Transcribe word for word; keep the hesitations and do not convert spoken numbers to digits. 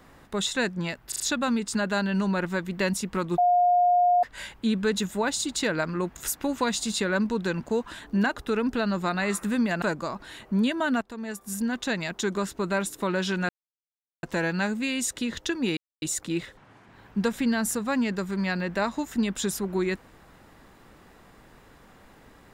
Pośrednie trzeba mieć nadany numer w ewidencji producentów i być właścicielem lub współwłaścicielem budynku, na którym planowana jest wymiana. Nie ma natomiast znaczenia, czy gospodarstwo leży na terenach wiejskich czy miejskich. Dofinansowanie do wymiany dachów nie przysługuje